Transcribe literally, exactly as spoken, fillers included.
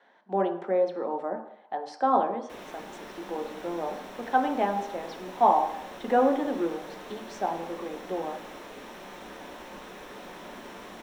Morning prayers were over, and the scholars, some sixty boys and girls, were coming downstairs from the hall to go into the rooms each side of a great door.